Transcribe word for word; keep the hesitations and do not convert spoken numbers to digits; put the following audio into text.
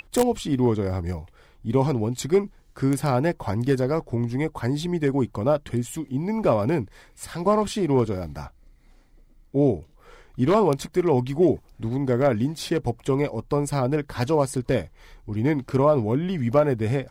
특정없이 이루어져야 하며 이러한 원칙은 그 사안의 관계자가 공중에 관심이 되고 있거나 될 수 있는가와는 상관없이 이루어져야 한다. 오. 이러한 원칙들을 어기고 누군가가 린치의 법정에 어떤 사안을 가져왔을 때 우리는 그러한 원리 위반에 대해